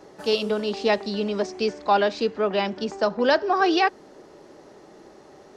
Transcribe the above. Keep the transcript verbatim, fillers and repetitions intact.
के इंडोनेशिया की university scholarship programme की सहूलत मुहैया